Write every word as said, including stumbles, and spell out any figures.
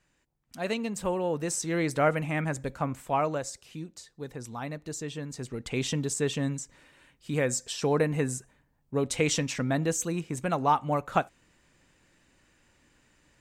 I think in total, this series, Darvin Ham has become far less cute with his lineup decisions, his rotation decisions. He has shortened his rotation tremendously. He's been a lot more cut.